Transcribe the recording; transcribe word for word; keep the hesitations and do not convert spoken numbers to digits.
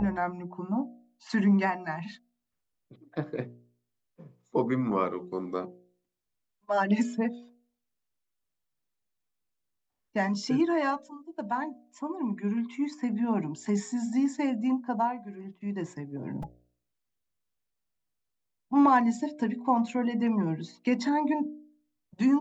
önemli konu sürüngenler. Fobim var o konuda. Maalesef. Yani şehir hayatında da ben sanırım gürültüyü seviyorum. Sessizliği sevdiğim kadar gürültüyü de seviyorum. Maalesef tabii kontrol edemiyoruz. Geçen gün düğün